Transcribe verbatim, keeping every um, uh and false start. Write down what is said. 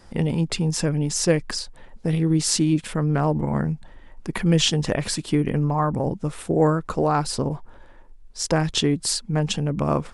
in eighteen seventy-six that he received from Melbourne the commission to execute in marble the four colossal statutes mentioned above.